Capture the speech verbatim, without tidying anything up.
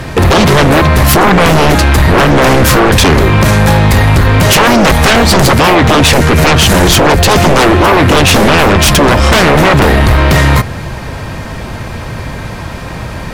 eight hundred, four nine eight, one nine four two. Join the thousands of irrigation professionals who have taken their irrigation knowledge to a higher level.